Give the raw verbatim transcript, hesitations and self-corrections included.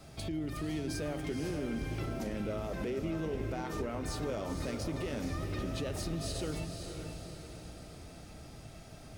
two or three this afternoon, and uh, baby, a little background swell. Thanks again to Jetson Surf.